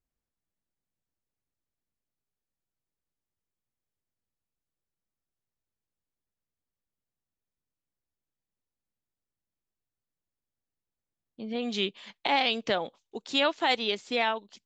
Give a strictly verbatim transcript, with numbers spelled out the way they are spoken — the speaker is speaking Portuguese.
Entendi. É, então, o que eu faria se é algo que